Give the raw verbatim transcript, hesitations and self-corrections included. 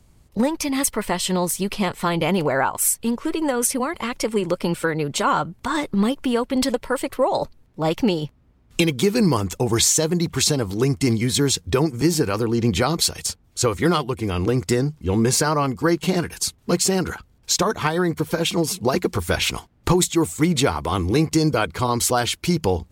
LinkedIn has professionals you can't find anywhere else, including those who aren't actively looking for a new job, but might be open to the perfect role, like me. In a given month, over seventy percent of LinkedIn users don't visit other leading job sites. So if you're not looking on LinkedIn, you'll miss out on great candidates, like Sandra. Start hiring professionals like a professional. Post your free job on linkedin dot com slash people